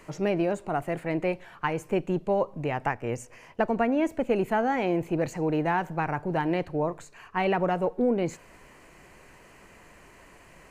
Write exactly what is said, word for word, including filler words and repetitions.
los medios para hacer frente a este tipo de ataques. La compañía especializada en ciberseguridad Barracuda Networks ha elaborado un